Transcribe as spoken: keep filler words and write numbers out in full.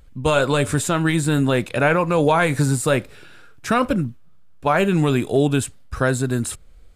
But like for some reason, like, and I don't know why, because it's like Trump and Biden were the oldest presidents